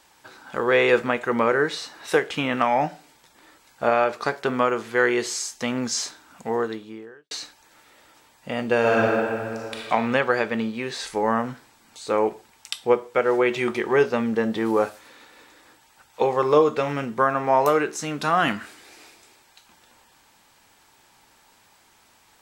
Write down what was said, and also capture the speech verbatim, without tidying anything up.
array of micromotors, thirteen in all. Uh, I've collected them out of various things over the years, and uh, I'll never have any use for them. So what better way to get rid of them than to uh, overload them and burn them all out at the same time.